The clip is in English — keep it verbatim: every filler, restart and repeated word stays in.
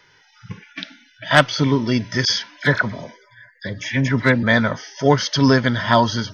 Absolutely despicable that gingerbread men are forced to live in houses